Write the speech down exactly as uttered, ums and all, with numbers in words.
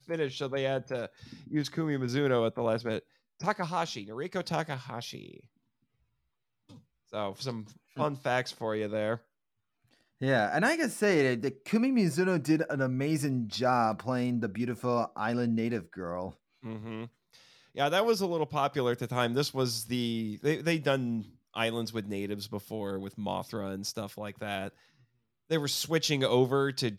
finish, so they had to use Kumi Mizuno at the last minute. Takahashi, Noriko Takahashi. So some fun facts for you there. Yeah, and I can say that Kumi Mizuno did an amazing job playing the beautiful island native girl. Mm-hmm. Yeah, that was a little popular at the time. This was the they they'd done islands with natives before with Mothra and stuff like that. They were switching over to